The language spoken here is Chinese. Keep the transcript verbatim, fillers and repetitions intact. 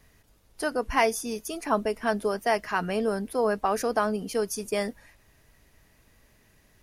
这个派系经常被看作在卡梅伦作为保守党领袖期间